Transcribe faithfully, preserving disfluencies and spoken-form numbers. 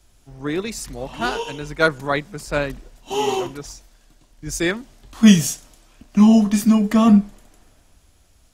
really small cat, and there's a guy right beside you. I'm just... You see him? Please. No, there's no gun.